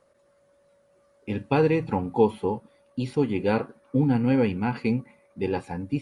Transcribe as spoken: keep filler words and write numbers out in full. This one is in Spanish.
El padre Troncoso hizo llegar una nueva imagen de la Santísima